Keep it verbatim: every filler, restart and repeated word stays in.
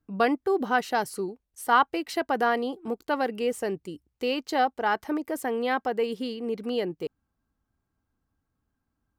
Bantu भाषासु सापेक्षपदानि मुक्तवर्गे सन्ति, ते च प्राथमिकसंज्ञापदैः निर्मीयन्ते।